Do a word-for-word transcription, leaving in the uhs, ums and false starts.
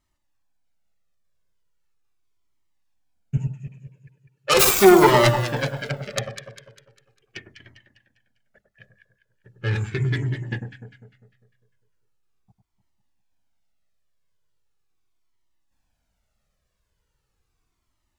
É sua.